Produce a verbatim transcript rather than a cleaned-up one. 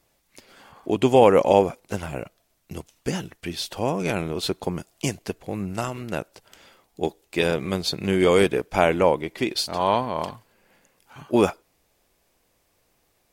Och då var det av den här Nobelpristagaren, och så kom jag inte på namnet. Och, men nu gör jag det, Per Lagerkvist. Ja. Och